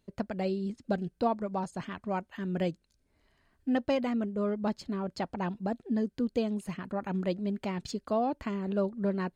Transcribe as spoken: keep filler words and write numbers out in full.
ធិបតីបន្ទាប់របស់សហរដ្ឋអាមេរិកនៅពេលដែលមណ្ឌលបោះឆ្នោតចាប់ផ្ដើមបិទនៅទូទាំងសហរដ្ឋអាមេរិកមានការព្យាករណ៍ថាលោក Donald